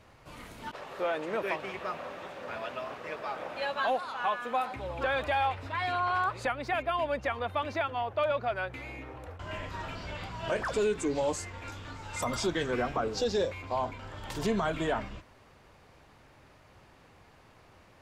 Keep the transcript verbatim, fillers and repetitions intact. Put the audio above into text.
对，你没有放。第一棒买完了，第二棒。第二棒。哦，好，出发，加油加油加油！想一下，刚刚我们讲的方向哦，都有可能。哎，这是主谋赏识给你的两百元，谢谢。好，你去买两。